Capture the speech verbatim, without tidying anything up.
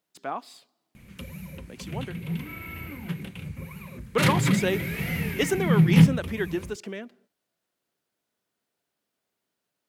spouse? Makes you wonder. But it also say, isn't there a reason that Peter gives this command?